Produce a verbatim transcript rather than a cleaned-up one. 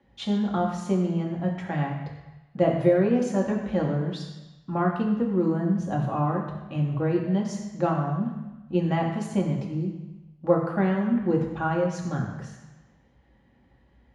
of Simeon a tract, that various other pillars, marking the ruins of art and greatness gone in that vicinity, were crowned with pious monks.